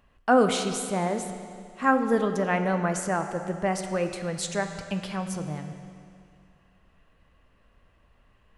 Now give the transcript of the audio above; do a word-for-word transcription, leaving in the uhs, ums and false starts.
"Oh," she says, "how little did I know myself that the best way to instruct and counsel them